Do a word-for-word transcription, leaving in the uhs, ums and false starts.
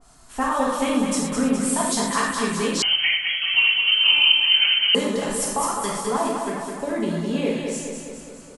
Foul thing to bring such an accusation. Lived a spotless life for thirty years.